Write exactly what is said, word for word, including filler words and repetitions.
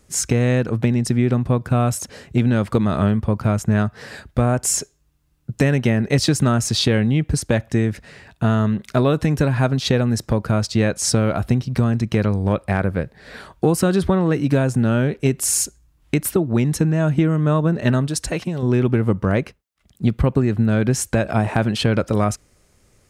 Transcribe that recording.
scared of being interviewed on podcasts, even though I've got my own podcast now. But then again, it's just nice to share a new perspective. Um, a lot of things that I haven't shared on this podcast yet, so I think you're going to get a lot out of it. Also, I just want to let you guys know it's it's the winter now here in Melbourne, and I'm just taking a little bit of a break. You probably have noticed that I haven't showed up the last